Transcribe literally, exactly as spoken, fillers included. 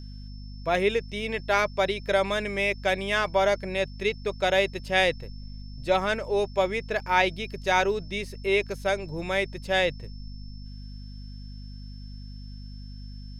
पहिल तीनटा परिक्रमणमे कनिआँ बरक नेतृत्व करैत छथि, जहन ओ पवित्र आगिक चारू दिस एक सङ्ग घुमैत छथि।